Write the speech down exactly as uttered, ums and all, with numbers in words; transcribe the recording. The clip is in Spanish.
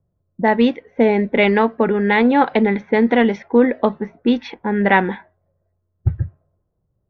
David se entrenó por un año en el Central School of Speech and Drama.